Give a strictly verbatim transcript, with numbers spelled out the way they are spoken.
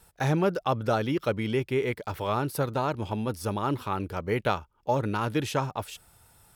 احمد ابدالی قبیلے کے ایک افغان سردار محمد زمان خان کا بیٹا اور نادر شاہ افشار